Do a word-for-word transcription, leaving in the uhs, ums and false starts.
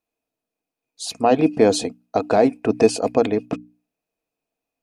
Smiley piercing: A guide to this upper lip.